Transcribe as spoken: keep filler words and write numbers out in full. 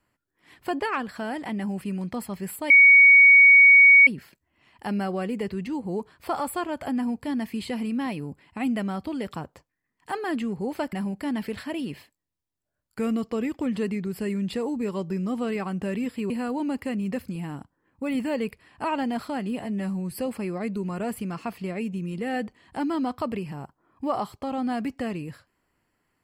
فادعى الخال أنه في منتصف الصيف، أما والدة جوهو فأصرت أنه كان في شهر مايو عندما طلقت، أما جوهو فإنه كان في الخريف. كان الطريق الجديد سينشأ بغض النظر عن تاريخها ومكان دفنها، ولذلك أعلن خالي أنه سوف يعد مراسم حفل عيد ميلاد أمام قبرها، وأخطرنا بالتاريخ.